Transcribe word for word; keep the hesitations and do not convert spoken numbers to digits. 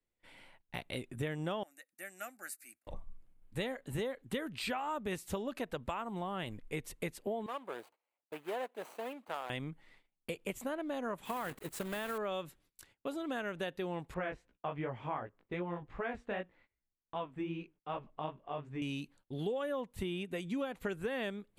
They're known. They're numbers people. Their their their job is to look at the bottom line. It's it's all numbers. But yet at the same time, it's not a matter of heart. It's a matter of, it wasn't a matter of that they were impressed of your heart. They were impressed that of the of of of the loyalty that you had for them